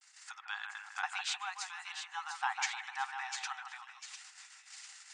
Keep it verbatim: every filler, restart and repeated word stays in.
For the better. I think she works in another factory, but down there is trying to build it.